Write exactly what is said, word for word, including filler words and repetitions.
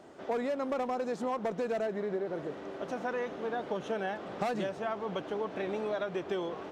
और ये नंबर हमारे देश में और बढ़ते जा रहा है धीरे धीरे करके। अच्छा सर, एक मेरा क्वेश्चन है। हाँ जी। जैसे आप बच्चों को ट्रेनिंग वगैरह देते हो